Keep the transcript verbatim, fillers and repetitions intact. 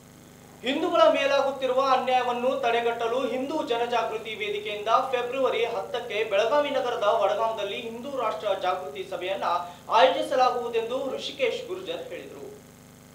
ಹಿಂದೂಗಳ ಮೇಲಾಗುತ್ತಿರುವ ಅನ್ಯಾಯವನ್ನು ತಡೆಗಟ್ಟಲು ಹಿಂದೂ ಜನಜಾಗೃತಿ ವೇದಿಕೆಯಿಂದ ಫೆಬ್ರವರಿ ಹತ್ತಕ್ಕೆ ಬೆಳಗಾವಿ ನಗರದ ವಡಗಾಂವದಲ್ಲಿ ಹಿಂದೂ ರಾಷ್ಟ್ರ ಜಾಗೃತಿ ಸಭೆಯನ್ನ ಆಯೋಜಿಸಲಾಗುವುದೆಂದು ಋಷಿಕೇಶ್ ಗುರ್ಜರ್ ಹೇಳಿದರು.